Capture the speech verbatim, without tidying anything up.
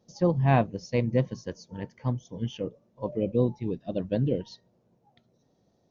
still have the same deficits when it comes to interoperability with other vendors.